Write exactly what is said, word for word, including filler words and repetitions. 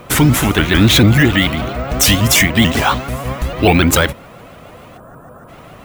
丰富的人生阅历里汲取力量，我们在